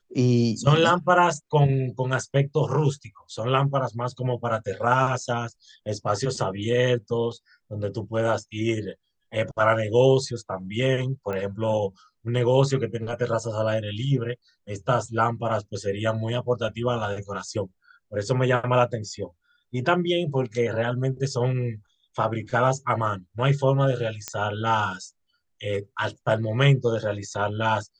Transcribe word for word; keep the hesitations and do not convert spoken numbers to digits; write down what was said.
Y, Son y- lámparas con, con aspecto rústico, son lámparas más como para terrazas, espacios abiertos, donde tú puedas ir eh, para negocios también, por ejemplo, un negocio que tenga terrazas al aire libre, estas lámparas pues serían muy aportativas a la decoración, por eso me llama la atención. Y también porque realmente son fabricadas a mano, no hay forma de realizarlas, eh, hasta el momento de realizarlas